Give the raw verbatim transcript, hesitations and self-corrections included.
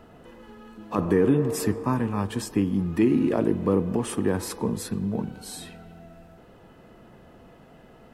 Aderând, se pare, la aceste idei ale bărbosului ascuns în munți.